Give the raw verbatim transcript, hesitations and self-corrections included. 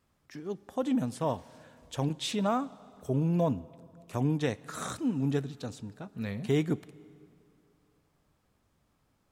쭉 퍼지면서 정치나 공론, 경제 큰 문제들 있지 않습니까? 네. 계급